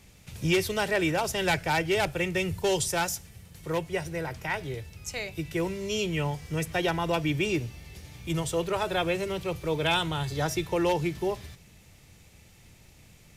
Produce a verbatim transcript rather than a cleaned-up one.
Y es una realidad, o sea, en la calle aprenden cosas propias de la calle. Sí. Y que un niño no está llamado a vivir. Y nosotros a través de nuestros programas ya psicológicos